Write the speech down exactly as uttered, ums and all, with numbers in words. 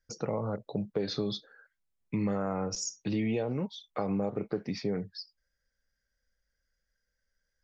trabajar con pesos más livianos a más repeticiones.